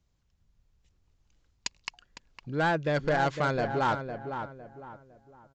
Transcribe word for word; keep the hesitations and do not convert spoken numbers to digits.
Bladeƒe afã le black.